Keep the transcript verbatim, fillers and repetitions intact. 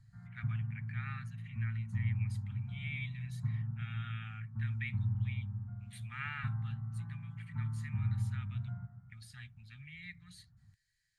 trabalho para casa, finalizei umas planilhas, uh, também concluí uns mapas. Então, meu final de semana, sábado, eu saí com os amigos,